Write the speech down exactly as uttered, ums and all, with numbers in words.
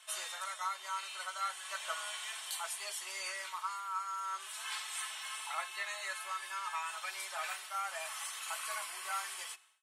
सकल कार्यानुग्रहदा सिद्धर्थम अस्य श्रेः महान् आंजनेय स्वामिनः नवनीत अलंकार अर्चन पूजाञ्जलि